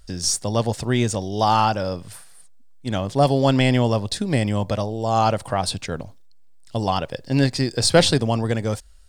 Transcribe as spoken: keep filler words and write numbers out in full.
is the level three is a lot of, you know, level one manual, level two manual, but a lot of CrossFit Journal, a lot of it. And especially the one we're going to go through.